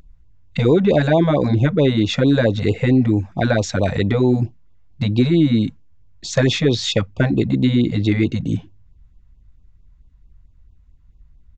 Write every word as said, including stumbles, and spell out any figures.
E wodi alaama un heɓaay chollaaji e hendu alasara e dow digiri celsius chappanɗe ɗiɗi e jeweɗiɗi.